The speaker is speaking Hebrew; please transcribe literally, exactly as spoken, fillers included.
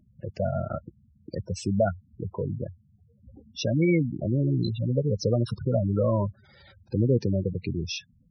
את, ה, את הסיבה לכל זה. שאני, אני, שאני בטח לצבא מלכתחילה, אני לא, תמיד הייתי נגד בקידוש.